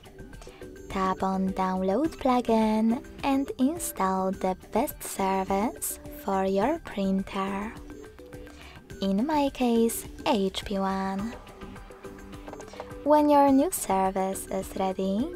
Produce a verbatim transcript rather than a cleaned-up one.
Tap on Download plugin and install the best service for your printer. In my case, H P one. When your new service is ready,